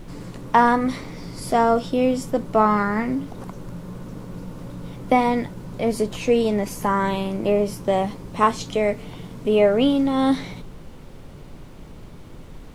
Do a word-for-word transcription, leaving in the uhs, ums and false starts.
Um, so here's the barn. Then there's a tree in the sign. There's the pasture, the arena.